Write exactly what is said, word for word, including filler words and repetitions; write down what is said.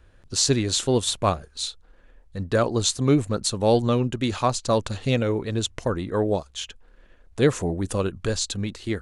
The city is full of spies, and doubtless the movements of all known to be hostile to Hanno and his party are watched. Therefore we thought it best to meet here.